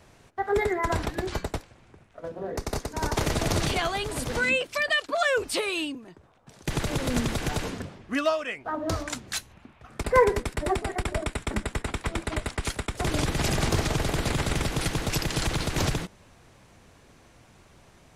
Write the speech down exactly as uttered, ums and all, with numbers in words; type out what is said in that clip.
Killing spree for the blue team. Reloading.